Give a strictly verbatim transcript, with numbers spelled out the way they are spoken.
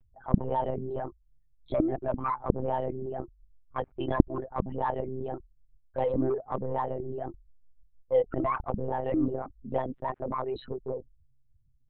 अभयारण्य, चंद्रप्रभा अभयारण्य, हस्तिनापुर अभयारण्य, कैमूर अभयारण्य, तेलकला अभयारण्य यांचा समावेश होतो.